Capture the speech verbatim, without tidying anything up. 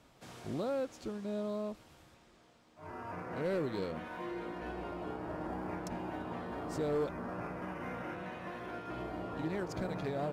Let's turn that off. There we go. So you can hear it's kind of chaotic.